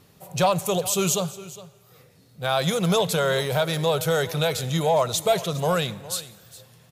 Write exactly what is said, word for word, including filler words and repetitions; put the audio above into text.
John Philip Sousa. Now, you in the military, have any military connections, you are, and especially the Marines.